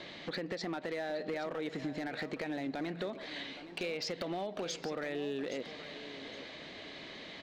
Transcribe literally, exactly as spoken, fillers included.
urgentes en materia de ahorro y eficiencia energética en el ayuntamiento, que se tomó pues por el... Eh,